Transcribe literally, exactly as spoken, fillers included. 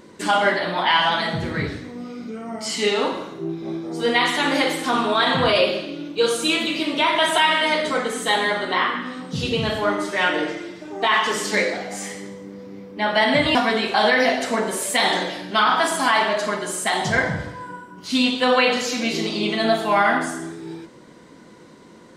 Covered, and we'll add on in three, two. So the next time the hips come one way, you'll see if you can get the side of the hip toward the center of the mat, keeping the forearms grounded. Back to straight legs. Now bend the knee, cover the other hip toward the center, not the side, but toward the center. Keep the weight distribution even in the forearms.